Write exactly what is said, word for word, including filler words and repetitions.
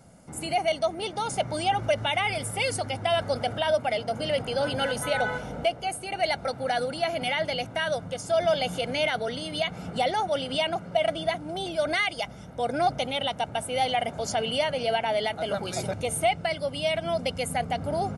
Si desde el dos mil doce pudieron preparar el censo que estaba contemplado para el dos mil veintidós y no lo hicieron, ¿de qué sirve la Procuraduría General del Estado, que solo le genera a Bolivia y a los bolivianos pérdidas millonarias por no tener la capacidad y la responsabilidad de llevar adelante los juicios? Que sepa el gobierno de que Santa Cruz